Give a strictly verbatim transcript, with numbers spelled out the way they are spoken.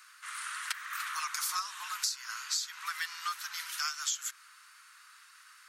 Pel que fa al valencià, simplement no tenim dades suficients.